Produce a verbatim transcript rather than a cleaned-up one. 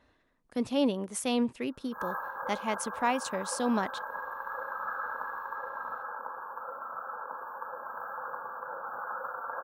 containing the same three people that had surprised her so much.